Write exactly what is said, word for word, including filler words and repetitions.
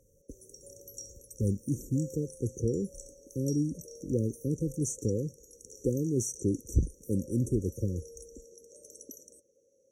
And he got the call early, ran out of the store, down the street, and into the car.